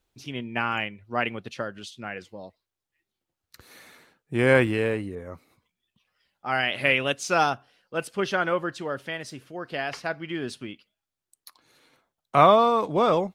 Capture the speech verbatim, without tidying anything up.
seventeen and nine, riding with the Chargers tonight as well. Yeah, yeah, yeah. All right, hey, let's uh, let's push on over to our fantasy forecast. How'd we do this week? Uh, well,